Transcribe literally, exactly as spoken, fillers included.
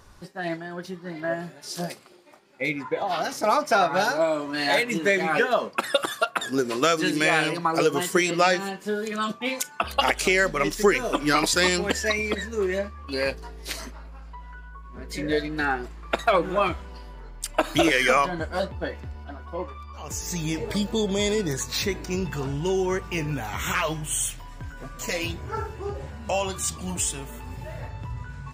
This thing, man. What you think, man? Sick. eighties baby. Oh, that's what I'm talking about. Oh, man. eighties baby go. Living lovely, man. I live a free life. Too, you know what I mean? I care, but I'm free. You know what I'm saying? Boy, same year as Lou, yeah? Yeah. nineteen eighty-nine. Oh, one. Yeah, y'all. Seeing people, man, it is chicken galore in the house. Okay? All exclusive.